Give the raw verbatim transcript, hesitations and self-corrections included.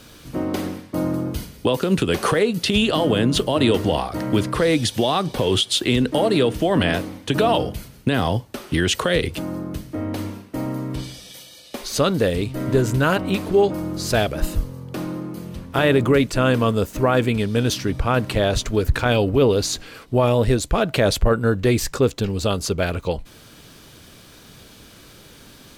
Welcome to the Craig T. Owens audio blog with Craig's blog posts in audio format to go. Now, here's Craig. Sunday does not equal Sabbath. I had a great time on the Thriving in Ministry podcast with Kyle Willis while his podcast partner Dace Clifton was on sabbatical.